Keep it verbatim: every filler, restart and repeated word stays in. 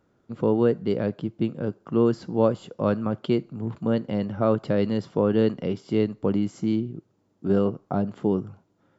forward they are keeping a close watch on market movement and how China's foreign exchange policy will unfold